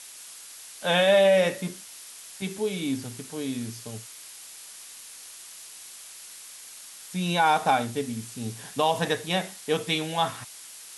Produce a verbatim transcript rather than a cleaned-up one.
É, tipo, tipo isso, tipo isso. Sim, ah, tá, entendi, sim. Nossa, ainda tinha. Eu tenho uma